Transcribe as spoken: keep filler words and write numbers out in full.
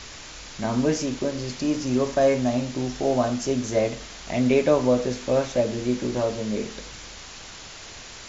Number sequence is T zero five nine two four one six Z and date of birth is first February two thousand eight.